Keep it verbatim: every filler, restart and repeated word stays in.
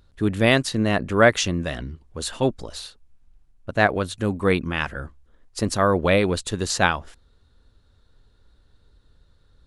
To advance in that direction, then, was hopeless. But that was no great matter, since our way was to the south.